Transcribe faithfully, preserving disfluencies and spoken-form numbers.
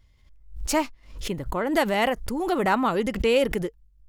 ச்சே, இந்த குழந்தை வேற தூங்க விடாம அழுதுகிட்டே இருக்குது.